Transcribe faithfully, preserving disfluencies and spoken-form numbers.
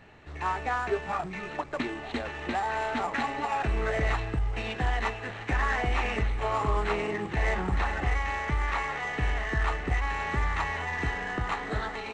I got hip hop music with the future cloud. Even if the sky is falling down.